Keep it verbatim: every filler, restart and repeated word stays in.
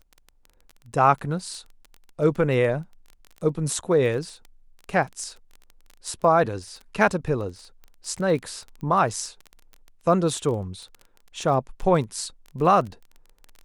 darkness, open air, open squares, cats, spiders, caterpillars, snakes, mice, thunderstorms, sharp points, blood,